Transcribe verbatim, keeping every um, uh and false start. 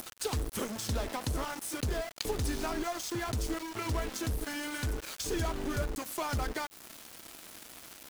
French like a France today. Put in her ear, she a tremble when she feel it. She a pray to Father God.